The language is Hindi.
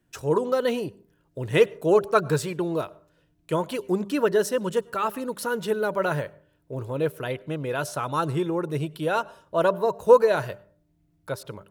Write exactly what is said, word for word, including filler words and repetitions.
छोड़ूंगा नहीं, उन्हें कोर्ट तक घसीटूंगा, क्योंकि उनकी वजह से मुझे काफ़ी नुकसान झेलना पड़ा है। उन्होंने फ़्लाइट में मेरा सामान ही लोड नहीं किया और अब वह खो गया है। कस्टमर